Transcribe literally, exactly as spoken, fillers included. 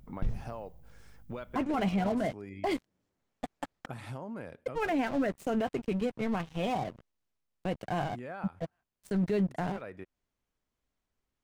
might help. Weapons. I'd want a helmet. A helmet. Okay. I want a helmet so nothing can get near my head. But uh, yeah, some good. Uh, good idea.